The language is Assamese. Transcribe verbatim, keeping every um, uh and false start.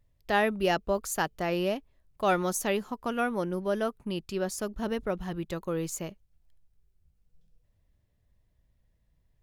তাৰ ব্যাপক ছাটাইয়ে কৰ্মচাৰীসকলৰ মনোবলক নেতিবাচকভাৱে প্ৰভাৱিত কৰিছে।